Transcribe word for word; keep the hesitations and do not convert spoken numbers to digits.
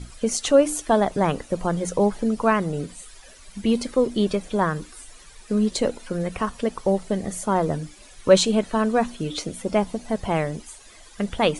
His choice fell at length upon his orphan grandniece, the beautiful Edith Lance, whom he took from the Catholic Orphan Asylum, where she had found refuge since the death of her parents, and placed